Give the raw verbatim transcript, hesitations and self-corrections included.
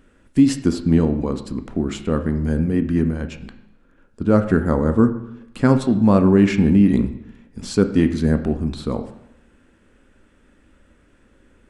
feast this meal was to the poor starving men may be imagined. The doctor, however, counseled moderation in eating and set the example himself.